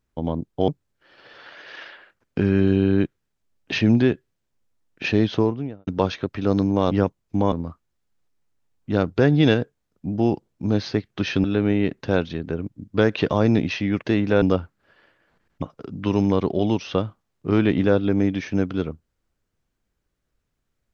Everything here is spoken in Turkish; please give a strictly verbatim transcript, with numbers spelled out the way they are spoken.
Aman on. Ee, Şimdi şey sordun ya hani başka planın var yapma mı? Ya ben yine bu meslek dışını ilerlemeyi tercih ederim. Belki aynı işi yurtta ileride durumları olursa öyle ilerlemeyi düşünebilirim.